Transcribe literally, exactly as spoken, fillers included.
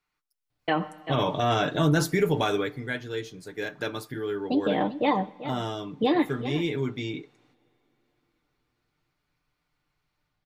So, Oh, uh, oh, and that's beautiful, by the way. Congratulations. Like that, that must be really thank rewarding. you. Yeah, Um, yeah, for yeah. me, it would be